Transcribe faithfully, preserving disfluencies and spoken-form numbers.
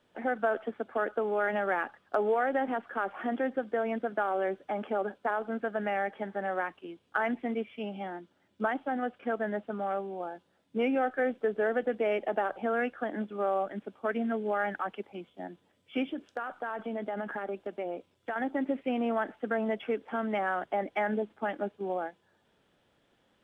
her vote to support the war in Iraq, a war that has cost hundreds of billions of dollars and killed thousands of Americans and Iraqis. I'm Cindy Sheehan. My son was killed in this immoral war. New Yorkers deserve a debate about Hillary Clinton's role in supporting the war and occupation. She should stop dodging a democratic debate. Jonathan Tasini wants to bring the troops home now and end this pointless war.